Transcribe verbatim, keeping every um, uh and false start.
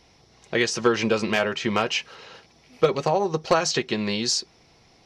I guess the version doesn't matter too much. But with all of the plastic in these,